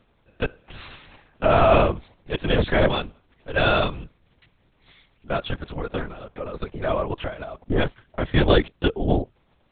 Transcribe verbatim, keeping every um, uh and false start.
But, um, it's an Instagram one. But, um, not sure if it's worth it or not, but I was like, you know what, we'll try it out. Yeah, I feel like it will